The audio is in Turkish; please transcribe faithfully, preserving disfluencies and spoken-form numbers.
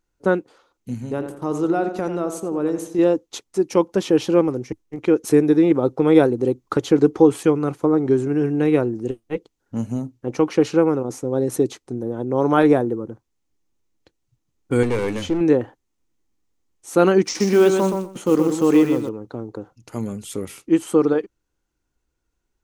Zaten Hı hı. yani hazırlarken de aslında Valencia çıktı, çok da şaşıramadım. Çünkü senin dediğin gibi aklıma geldi direkt. Kaçırdığı pozisyonlar falan gözümün önüne geldi direkt. Hı hı. Yani çok şaşıramadım aslında Valencia çıktığında. Yani normal geldi bana. Öyle öyle. Şimdi sana üçüncü ve son sorumu sorayım o zaman kanka. Tamam, sor. Üç soruda